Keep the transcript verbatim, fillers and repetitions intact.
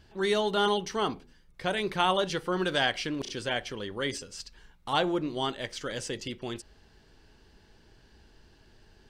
Real Donald Trump, cutting college affirmative action, which is actually racist. I wouldn't want extra S A T points.